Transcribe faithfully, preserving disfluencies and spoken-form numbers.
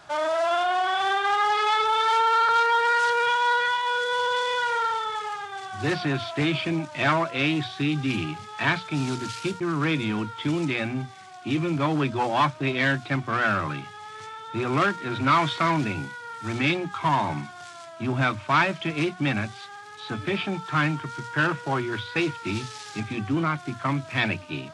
This is station L A C D, asking you to keep your radio tuned in, even though we go off the air temporarily. The alert is now sounding. Remain calm. You have five to eight minutes, sufficient time to prepare for your safety if you do not become panicky.